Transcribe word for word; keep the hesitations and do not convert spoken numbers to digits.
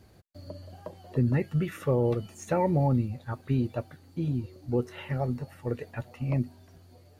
The night before the ceremony, a pita-e was held for the attendees.